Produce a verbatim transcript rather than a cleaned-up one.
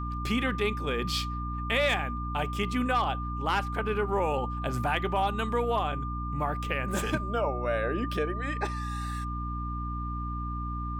Peter Dinklage, and, I kid you not, last credited role as Vagabond number one, Mark Hansen. No way, are you kidding me?